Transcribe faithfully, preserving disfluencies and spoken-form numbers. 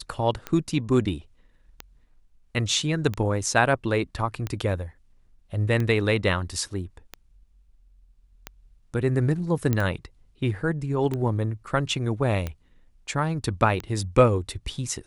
called Hooty Booty. And she and the boy sat up late talking together, and then they lay down to sleep. But in the middle of the night, he heard the old woman crunching away, trying to bite his bow to pieces.